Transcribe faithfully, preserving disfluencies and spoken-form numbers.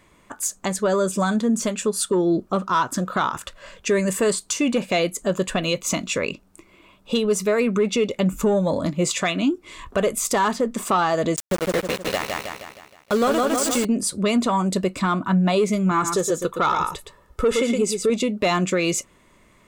as well as London Central School of Arts and Craft during the first two decades of the twentieth century. He was very rigid and formal in his training, but it started the fire that is a lot of his students went on to become amazing masters of the craft, pushing his rigid boundaries